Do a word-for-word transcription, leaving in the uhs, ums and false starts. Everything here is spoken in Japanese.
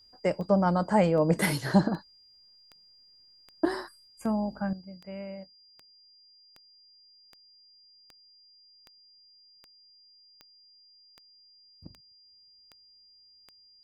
て大人な対応みたいなそう感じで、